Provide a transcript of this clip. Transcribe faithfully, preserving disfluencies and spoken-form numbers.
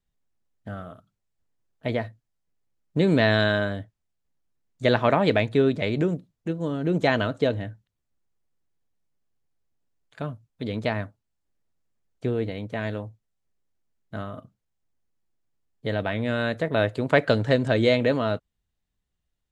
Ờ. Hay da, nếu mà vậy là hồi đó giờ bạn chưa dạy đứa đứa đứa con trai nào hết trơn hả? Có không? Có dạy con trai không? Chưa dạy con trai luôn. Ờ. Vậy là bạn ờ, chắc là cũng phải cần thêm thời gian để mà